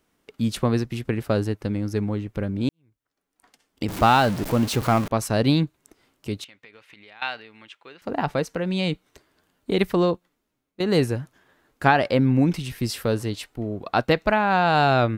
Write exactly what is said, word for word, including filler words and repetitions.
E tipo, uma vez eu pedi pra ele fazer também uns emojis pra mim. E pá, quando tinha o canal do Passarinho, que eu tinha pego afiliado e um monte de coisa, eu falei, ah, faz pra mim aí. E ele falou, beleza. Cara, é muito difícil de fazer, tipo, até pra...